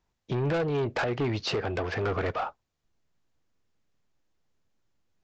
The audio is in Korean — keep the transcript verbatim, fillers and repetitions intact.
인간이 달계 위치에 간다고 생각을 해봐.